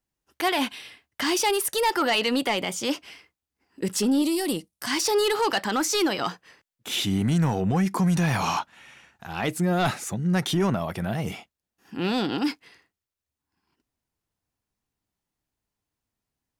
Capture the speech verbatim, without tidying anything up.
彼、会社に好きな子がいるみたいだし、うちにいるより会社にいる方が楽しいのよ。君の思い込みだよ。あいつがそんな器用なわけない。うん。